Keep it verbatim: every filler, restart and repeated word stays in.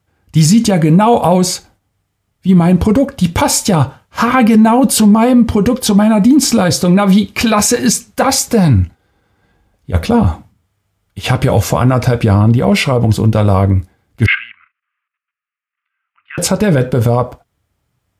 Die sieht ja genau aus wie mein Produkt. Die passt ja haargenau zu meinem Produkt, zu meiner Dienstleistung. Na, wie klasse ist das denn? Ja klar, ich habe ja auch vor anderthalb Jahren die Ausschreibungsunterlagen geschrieben. Und jetzt hat der Wettbewerb